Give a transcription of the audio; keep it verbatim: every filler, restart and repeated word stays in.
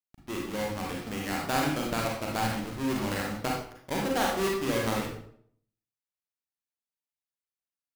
kuittijournalismiin. Ja tämä nyt on tällaista vähän niin kuin huumoria, mutta onko tämä kuittijournalismi